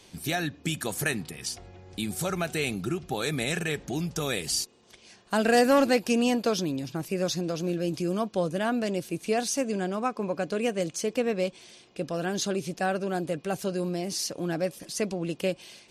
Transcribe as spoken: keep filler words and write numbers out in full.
Pico Frentes. Infórmate en grupo m r punto es. Alrededor de quinientos niños nacidos en dos mil veintiuno podrán beneficiarse de una nueva convocatoria del Cheque Bebé que podrán solicitar durante el plazo de un mes una vez se publique